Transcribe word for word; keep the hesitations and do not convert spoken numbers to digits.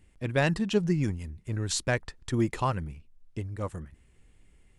Advantage of the Union in respect to economy in government.